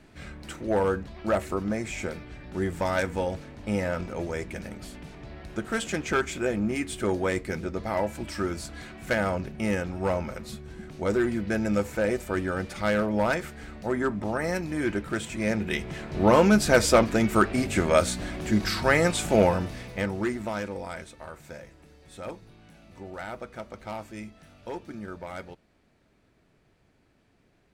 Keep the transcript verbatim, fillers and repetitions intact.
toward reformation, revival, and awakenings. The Christian church today needs to awaken to the powerful truths found in Romans. Whether you've been in the faith for your entire life or you're brand new to Christianity, Romans has something for each of us to transform and revitalize our faith. So, grab a cup of coffee, open your Bible.